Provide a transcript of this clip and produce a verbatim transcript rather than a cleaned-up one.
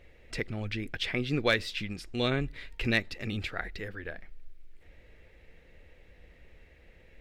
technology are changing the way students learn, connect, and interact every day.